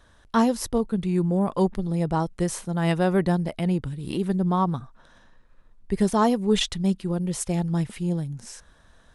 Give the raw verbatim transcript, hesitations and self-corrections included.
I have spoken to you more openly about this than I have ever done to anybody, even to Mama, because I have wished to make you understand my feelings.